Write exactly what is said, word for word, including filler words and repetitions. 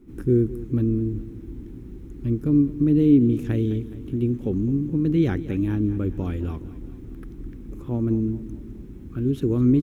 คือมันมันก็ไม่ได้มีใครจริงๆผมก็ไม่ได้อยากแต่งงานบ่อยๆหรอกพอมันมันรู้สึกว่ามันไม่